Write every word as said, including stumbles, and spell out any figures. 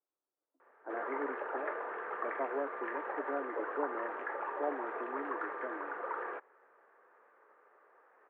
À la Révolution, la paroisse Notre-Dame de Douarnenez forme la commune de Douarnenez.